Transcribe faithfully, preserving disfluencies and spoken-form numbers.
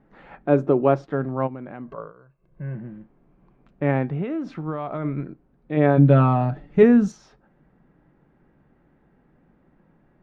as the Western Roman Emperor. Mm-hmm. And his run, and uh, his